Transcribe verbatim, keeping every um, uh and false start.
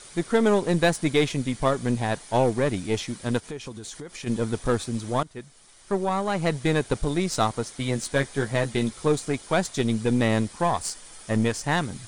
The Criminal Investigation Department had already issued an official description of the persons wanted, for while I had been at the police office, the inspector had been closely questioning the man Cross and Miss Hammond.